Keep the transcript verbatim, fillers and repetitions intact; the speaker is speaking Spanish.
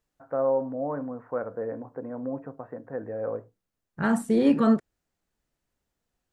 Ha estado muy, muy fuerte. Hemos tenido muchos pacientes el día de hoy. Ah, sí,